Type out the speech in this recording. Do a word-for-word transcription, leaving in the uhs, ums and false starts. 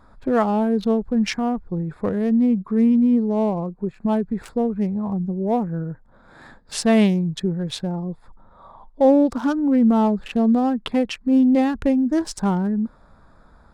Their eyes opened sharply for any greeny log which might be floating on the water, saying to herself, "Old Hungry Mouth shall not catch me napping this time."